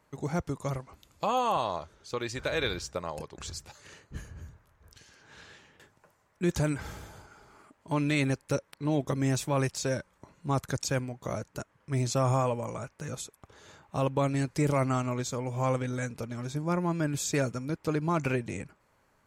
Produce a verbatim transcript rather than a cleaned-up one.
Joku häpykarva. Aa, se oli siitä edellisestä nauhoituksesta. Nythän on niin, että nuukamies valitsee matkat sen mukaan, että mihin saa halvalla. Että jos Albanian Tiranaan olisi ollut halvin lento, niin olisin varmaan mennyt sieltä. Mutta nyt oli Madridiin.